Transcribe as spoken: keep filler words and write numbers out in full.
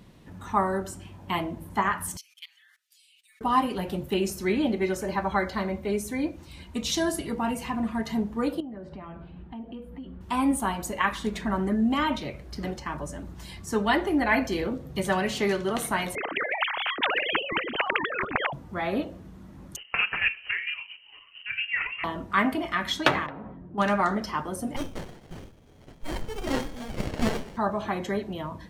carbs and fats body, like in phase three, individuals that have a hard time in phase three, it shows that your body's having a hard time breaking those down, and it's the enzymes that actually turn on the magic to the metabolism. So one thing that I do is I want to show you a little science, right? Um, I'm going to actually add one of our metabolism carbohydrate meal